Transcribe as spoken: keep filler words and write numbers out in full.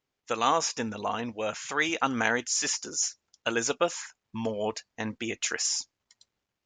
The last in the line were three unmarried sisters: Elizabeth, Maud and Beatrice.